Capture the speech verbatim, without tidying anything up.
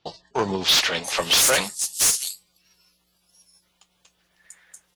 remove string from string.